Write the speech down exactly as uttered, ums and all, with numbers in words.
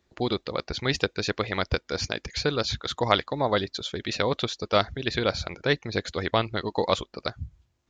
puudutavates mõistetes ja põhimõtetes, näiteks selles, kas kohalik omavalitsus võib ise otsustada, millise ülesande täitmiseks tohib andmekogu asutada.